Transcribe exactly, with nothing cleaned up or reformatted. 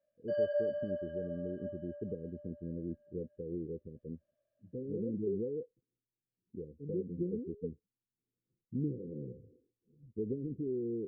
April fourteenth is when they introduced the dog essentially in the week to tell you what happened. They're going to do it. Yeah, dog essentially. No. We're going to